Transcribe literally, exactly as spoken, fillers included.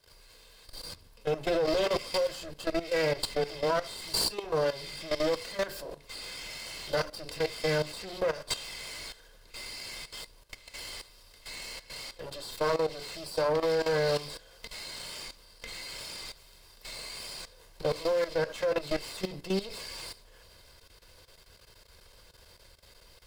and get a little closer to the edge, but watch the seam line. Be real careful not to take down too much. And just follow the piece all the way around. Don't worry about trying to get too deep.